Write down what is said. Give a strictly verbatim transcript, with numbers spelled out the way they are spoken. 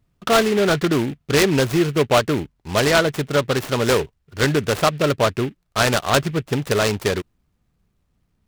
సమకాలీన నటుడు ప్రేమ్ నజీర్తో పాటు మలయాళ చిత్ర పరిశ్రమలో రెండు దశాబ్దాల పాటు ఆయన ఆధిపత్యం చెలాయించారు.